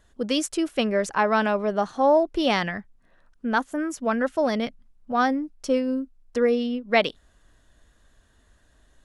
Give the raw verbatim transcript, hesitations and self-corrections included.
With these two fingers, I run over the whole piano. Nothing's wonderful in it. One, two, three, ready.